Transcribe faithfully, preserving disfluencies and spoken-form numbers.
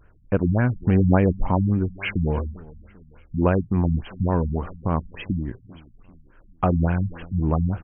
At last may lie upon the shore, lighten my sorrow with soft tears. Alas, alas,